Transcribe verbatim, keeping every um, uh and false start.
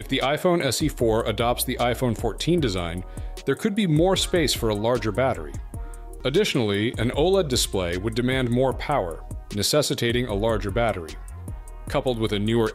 If the iPhone S E four adopts the iPhone fourteen design, there could be more space for a larger battery. Additionally, an OLED display would demand more power, necessitating a larger battery. Coupled with a newer